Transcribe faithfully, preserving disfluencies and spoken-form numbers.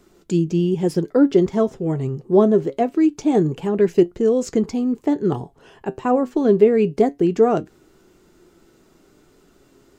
D D has an urgent health warning. One of every ten counterfeit pills contain fentanyl, a powerful and very deadly drug.